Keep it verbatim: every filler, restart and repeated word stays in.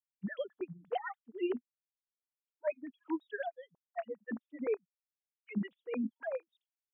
That looks exactly like the toaster oven that has been sitting in the same place